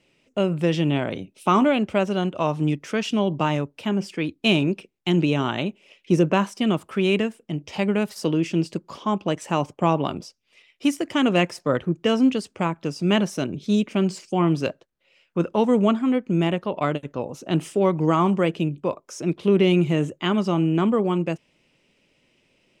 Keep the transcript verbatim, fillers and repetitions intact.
A visionary, founder and president of Nutritional Biochemistry, Incorporated, N B I, he's a bastion of creative, integrative solutions to complex health problems. He's the kind of expert who doesn't just practice medicine, he transforms it. With over one hundred medical articles and four groundbreaking books, including his Amazon number one best